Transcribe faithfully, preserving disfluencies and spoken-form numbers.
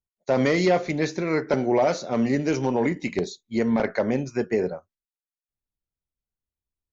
També hi ha finestres rectangulars amb llindes monolítiques i emmarcaments de pedra.